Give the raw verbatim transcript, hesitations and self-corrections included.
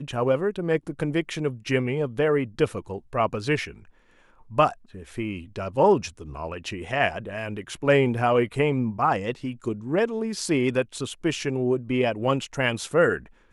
however, to make the conviction of Jimmy a very difficult proposition. But if he divulged the knowledge he had, and explained how he came by it, he could readily see that suspicion would be at once transferred